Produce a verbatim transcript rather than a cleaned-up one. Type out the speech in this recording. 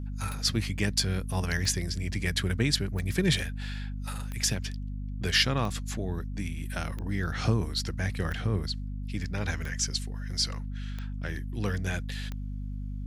uh, so we could get to all the various things you need to get to in a basement when you finish it. Uh, except the shutoff for the uh, rear hose, the backyard hose, he did not have an access for. And so I learned that